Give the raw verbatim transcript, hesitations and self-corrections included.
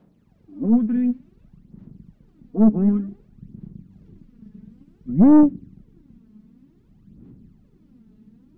мудрый, огонь, ви.